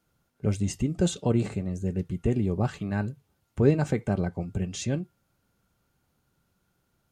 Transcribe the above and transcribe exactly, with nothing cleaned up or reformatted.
Los distintos orígenes del epitelio vaginal pueden afectar la comprensión.